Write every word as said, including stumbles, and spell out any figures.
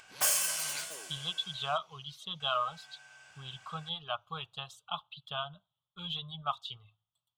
Il étudia au lycée d'Aoste où il connaît la poétesse arpitane Eugénie Martinet.